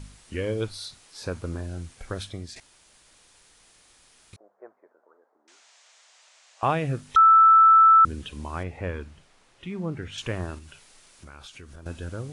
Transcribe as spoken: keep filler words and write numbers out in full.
"Yes," said the man, thrusting his "I have into my head. Do you understand, Master Benedetto?"